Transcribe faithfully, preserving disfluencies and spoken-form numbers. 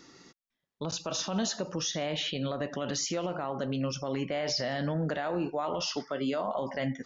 Les persones que posseeixin la declaració legal de minusvalidesa en un grau igual o superior al trenta-tres.